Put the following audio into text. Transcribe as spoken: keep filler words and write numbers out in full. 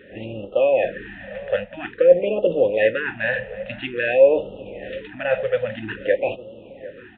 อืมก็ผลปอดก็ไม่น่าเป็นห่วงอะไรมากนะจริงๆแล้วธรรมดาคุณเป็นคนกินผักเยอะป่ะ